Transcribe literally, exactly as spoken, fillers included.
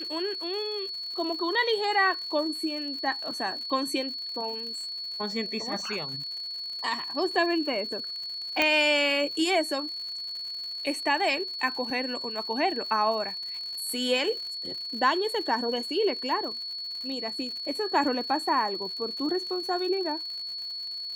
un, un como que una ligera conscienta, o sea, conscient, cons, concientización. Ajá, justamente eso. Eh, y eso está de él acogerlo o no acogerlo. Ahora, si él daña ese carro, decirle, claro, mira, si ese carro le pasa algo por tu responsabilidad,